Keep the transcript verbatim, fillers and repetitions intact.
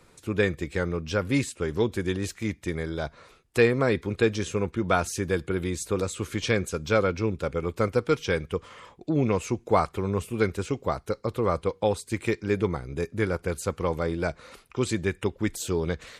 studenti che hanno già visto i voti degli iscritti nel tema, i punteggi sono più bassi del previsto, la sufficienza già raggiunta per l'ottanta per cento, uno su quattro, uno studente su quattro ha trovato ostiche le domande della terza prova, il cosiddetto quizzone.